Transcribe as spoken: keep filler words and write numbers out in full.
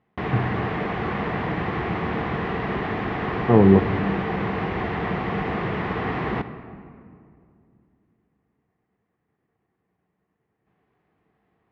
اه والله.